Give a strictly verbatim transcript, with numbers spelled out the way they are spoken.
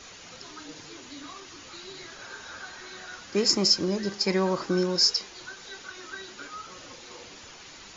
песня семья дегтяревых милость